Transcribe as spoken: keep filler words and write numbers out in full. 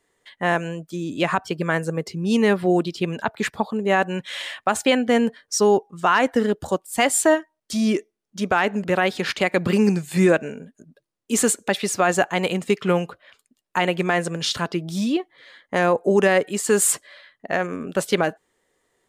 Ähm, die, ihr habt ja gemeinsame Termine, wo die Themen abgesprochen werden. Was wären denn so weitere Prozesse, die die beiden Bereiche stärker bringen würden? Ist es beispielsweise eine Entwicklung einer gemeinsamen Strategie äh, oder ist es ähm, das Thema